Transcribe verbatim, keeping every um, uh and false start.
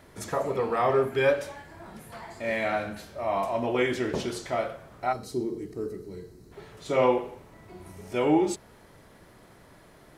It's cut with a router bit, and uh, on the laser it's just cut absolutely perfectly. So those